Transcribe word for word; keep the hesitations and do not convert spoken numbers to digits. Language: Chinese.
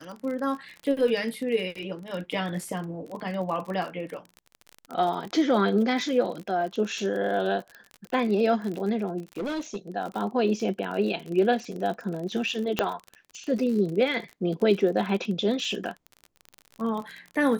了，不知道这个园区里有没有这样的项目，我感觉我玩不了这种。呃，这种应该是有的，就是但也有很多那种娱乐型的，包括一些表演娱乐型的，可能就是那种四 D 影院，你会觉得还挺真实的。哦，但我